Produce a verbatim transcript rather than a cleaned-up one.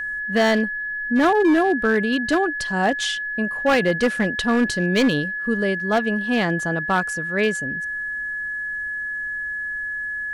Then, "No, no, Bertie, don't touch," in quite a different tone to Minnie, who laid loving hands on a box of raisins.